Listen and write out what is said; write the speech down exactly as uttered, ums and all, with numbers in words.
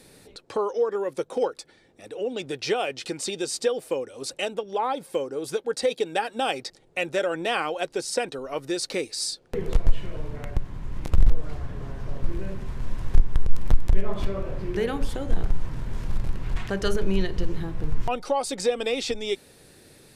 Per order of the court, and only the judge can see the still photos and the live photos that were taken that night and that are now at the center of this case. They don't show that. They don't show that. That doesn't mean it didn't happen. On cross-examination, the